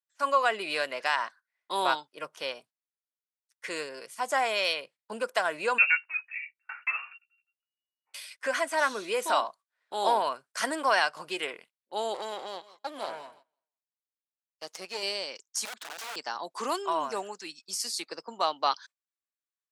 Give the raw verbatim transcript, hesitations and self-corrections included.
선거관리위원회가 어. 막 이렇게 그 사자에 공격당할 위험 그 한 사람을 위해서 어, 어. 어 가는 거야 거기를. 어어어 어, 어. 어머. 어. 야 되게 지옥 동상이다. 어 그런 어. 경우도 있, 있을 수 있거든. 그럼 막 막